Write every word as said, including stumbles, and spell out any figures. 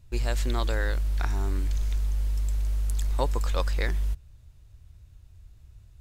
we have another um, hopper clock here.